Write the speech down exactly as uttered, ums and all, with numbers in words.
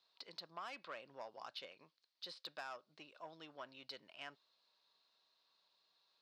into my brain while watching. Just about the only one you didn't answer.